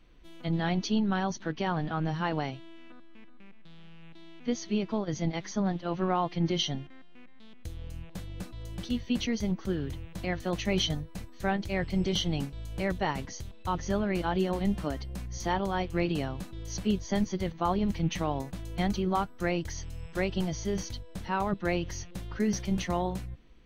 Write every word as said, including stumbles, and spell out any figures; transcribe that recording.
and nineteen miles per gallon on the highway. This vehicle is in excellent overall condition. Key features include air filtration, front air conditioning, airbags, auxiliary audio input, satellite radio, speed-sensitive volume control, anti-lock brakes, braking assist, power brakes, cruise control,